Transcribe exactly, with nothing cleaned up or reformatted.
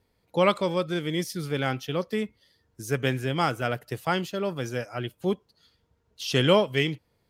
כל הכבוד לויניסיוס ולאנצ'לוטי, זה בנזמה, זה על הכתפיים שלו, וזה אליפות שלו, ואם